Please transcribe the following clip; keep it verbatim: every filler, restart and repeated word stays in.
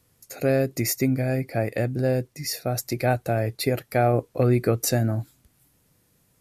Tre distingaj kaj eble disvastigataj ĉirkaŭ Oligoceno.